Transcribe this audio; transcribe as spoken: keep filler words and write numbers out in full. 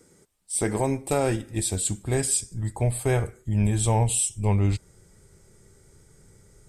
Sa grande taille et sa souplesse lui confèrent une aisance dans le jeu.